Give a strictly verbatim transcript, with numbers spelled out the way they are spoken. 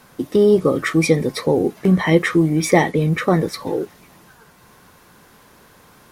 第一个出现的错误，并排除余下连串的错误。